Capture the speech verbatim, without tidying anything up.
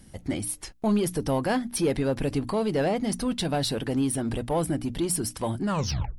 devetnaest. Umjesto toga, cjepiva protiv kovid devetnaest uče vaš organizam prepoznati prisustvo na